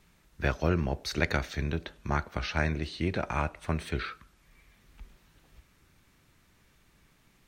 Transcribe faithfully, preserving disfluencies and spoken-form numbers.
Wer Rollmops lecker findet, mag wahrscheinlich jede Art von Fisch.